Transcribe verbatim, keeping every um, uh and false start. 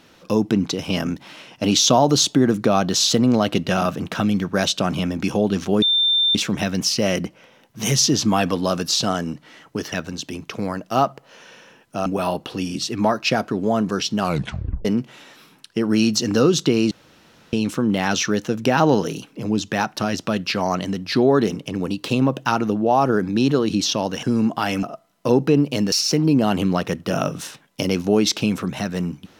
opened to him, and he saw the Spirit of God descending like a dove and coming to rest on him. And behold, a voice from heaven said, "This is my beloved Son," with heavens being torn up. Uh, well pleased. In Mark chapter one, verse nine, it reads, "In those days came from Nazareth of Galilee, and was baptized by John in the Jordan. And when he came up out of the water, immediately he saw the whom I am open, and descending on him like a dove. And a voice came from heaven,